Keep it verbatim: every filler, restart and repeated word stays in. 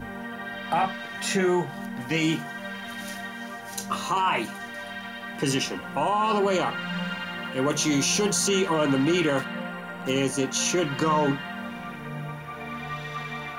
up to the high position, all the way up. And what you should see on the meter is it should go